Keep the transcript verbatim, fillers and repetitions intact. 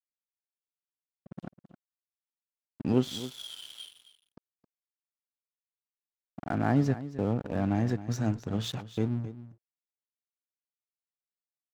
بص، انا عايزك تر... انا عايزك مثلا ترشح فيلم